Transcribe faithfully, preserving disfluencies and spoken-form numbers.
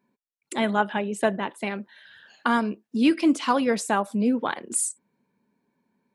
I love how you said that, Sam. Um, you can tell yourself new ones.